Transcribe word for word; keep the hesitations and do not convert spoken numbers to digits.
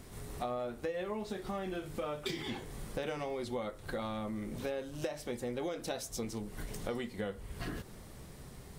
Uh, they're also kind of uh, creaky. They don't always work. Um, they're less maintained. There weren't tests until a week ago.